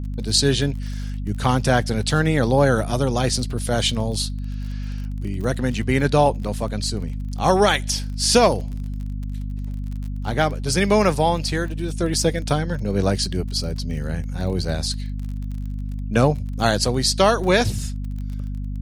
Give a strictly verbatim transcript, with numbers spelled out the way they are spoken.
a decision, you contact an attorney or lawyer or other licensed professionals. We recommend you be an adult and don't fucking sue me. All right. So, I got. Does anybody want to volunteer to do the thirty second timer? Nobody likes to do it besides me, right? I always ask. No? All right. So we start with